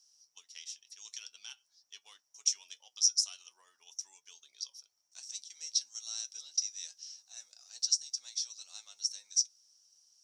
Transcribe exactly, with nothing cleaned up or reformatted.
location. If you're looking at the map, it won't put you on the opposite side of the road or through a building as often. I think you mentioned reliability there. Um, I just need to make sure that I'm understanding this